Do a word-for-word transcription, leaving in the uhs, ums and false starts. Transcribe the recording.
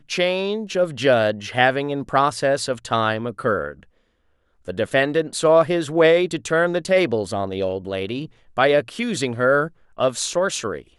change of judge having in process of time occurred. The defendant saw his way to turn the tables on the old lady by accusing her of sorcery.